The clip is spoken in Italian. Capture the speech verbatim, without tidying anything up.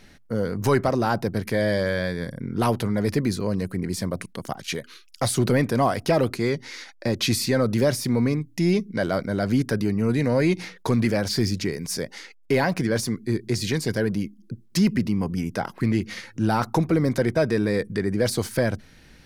eh, voi parlate perché l'auto non ne avete bisogno e quindi vi sembra tutto facile. Assolutamente no, è chiaro che eh, ci siano diversi momenti nella, nella vita di ognuno di noi con diverse esigenze e anche diverse esigenze in termini di tipi di mobilità, quindi la complementarità delle, delle diverse offerte